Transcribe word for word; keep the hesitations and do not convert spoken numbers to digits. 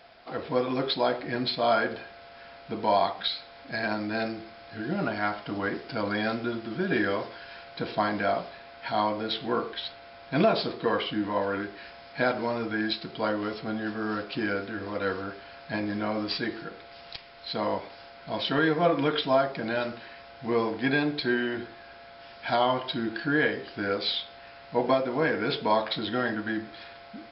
of what it looks like inside the box, and then you're going to have to wait till the end of the video to find out how this works. Unless, of course, you've already had one of these to play with when you were a kid or whatever, and you know the secret. So I'll show you what it looks like, and then we'll get into how to create this. Oh, by the way, this box is going to be